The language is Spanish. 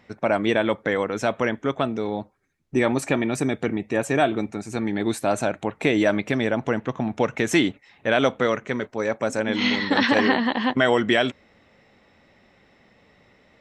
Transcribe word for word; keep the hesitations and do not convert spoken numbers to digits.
Pues para mí era lo peor. O sea, por ejemplo, cuando digamos que a mí no se me permitía hacer algo, entonces a mí me gustaba saber por qué. Y a mí que me dieran, por ejemplo, como porque sí, era lo peor que me podía pasar en el mundo. En serio, me volvía